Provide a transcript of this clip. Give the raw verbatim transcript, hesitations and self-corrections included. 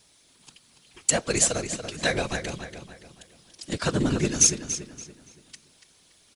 त्या परिसरात त्या गावात एखादं मंदिर असेल,